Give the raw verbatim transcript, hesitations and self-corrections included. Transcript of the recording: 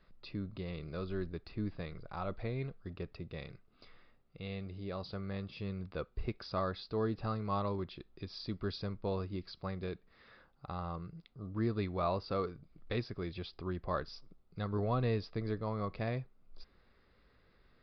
to gain. Those are the two things, out of pain or get to gain. And he also mentioned the Pixar storytelling model, which is super simple. He explained it um, really well. So basically it's just three parts. Number one is things are going okay.